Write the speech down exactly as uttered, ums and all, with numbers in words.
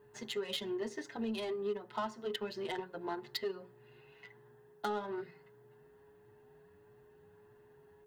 situation. This is coming in, you know, possibly towards the end of the month too. Um,